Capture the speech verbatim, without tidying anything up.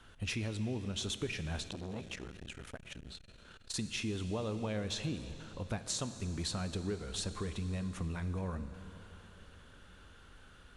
and she has more than a suspicion as to the nature of his reflections, since she is well aware as he of that something besides a river separating them from Llangorren.